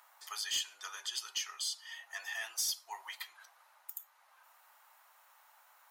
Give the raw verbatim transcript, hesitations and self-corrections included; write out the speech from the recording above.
position the legislatures and hence were weakened.